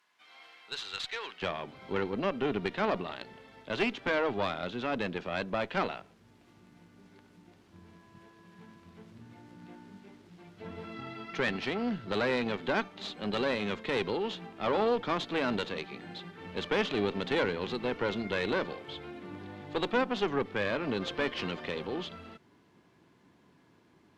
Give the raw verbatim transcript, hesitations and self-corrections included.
This is a skilled job where it would not do to be colorblind, as each pair of wires is identified by color. Trenching, the laying of ducts and the laying of cables are all costly undertakings, especially with materials at their present-day levels. For the purpose of repair and inspection of cables,